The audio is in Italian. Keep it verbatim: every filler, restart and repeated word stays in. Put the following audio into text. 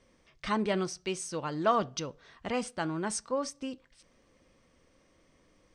Cambiano spesso alloggio, restano nascosti